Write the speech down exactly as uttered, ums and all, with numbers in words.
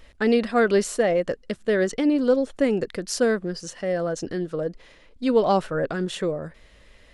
I need hardly say that if there is any little thing that could serve Missus Hale as an invalid, you will offer it, I'm sure.